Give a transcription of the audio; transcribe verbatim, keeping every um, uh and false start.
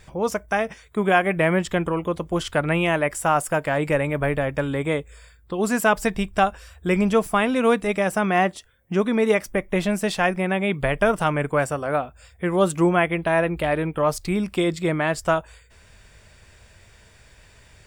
हो सकता है क्योंकि आगे डैमेज कंट्रोल को तो पुश करना ही है, अलेक्सा आस्का क्या ही करेंगे भाई टाइटल लेके, तो उस हिसाब से ठीक था। लेकिन जो फाइनली रोहित एक ऐसा मैच जो कि मेरी एक्सपेक्टेशन से शायद कहीं ना कहीं बेटर था, मेरे को ऐसा लगा, it was Drew McIntyre and carrion cross steel cage के मैच था।